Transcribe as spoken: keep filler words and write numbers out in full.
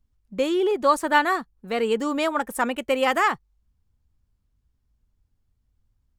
Daily dosa தானா? வேற எதுவுமே உனக்கு சமைக்க தெரியாதா?